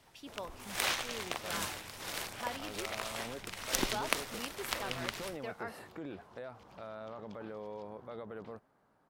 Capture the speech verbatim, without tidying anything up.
people can truly thrive. How do you do that? Well, we've discovered there are... küll, jah, väga palju, väga palju